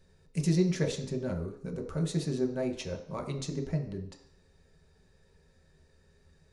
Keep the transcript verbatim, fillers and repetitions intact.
It is interesting to know that the processes of nature are interdependent.